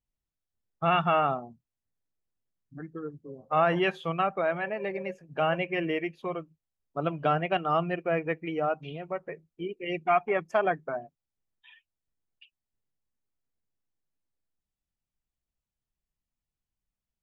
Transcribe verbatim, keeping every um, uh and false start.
हाँ हाँ, बिल्कुल बिल्कुल, हाँ ये सुना तो है मैंने, लेकिन इस गाने के लिरिक्स और मतलब गाने का नाम मेरे को एग्जैक्टली याद नहीं है, बट ठीक है, ये काफी अच्छा लगता है।